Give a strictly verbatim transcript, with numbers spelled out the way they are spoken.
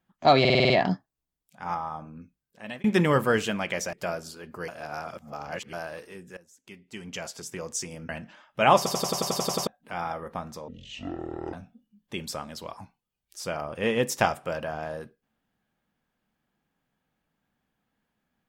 Oh, yeah, yeah, yeah. Um, and I think the newer version, like I said, does a great uh, uh it's doing justice to the old theme. But also uh, Rapunzel theme song as well. So it, it's tough, but uh,